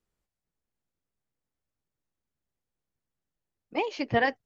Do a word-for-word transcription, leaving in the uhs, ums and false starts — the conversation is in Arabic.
ماشي تلات.